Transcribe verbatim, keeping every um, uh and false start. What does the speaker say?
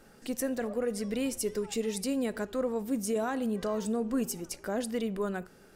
Центр в городе Бресте – это учреждение, которого в идеале не должно быть, ведь каждый ребенок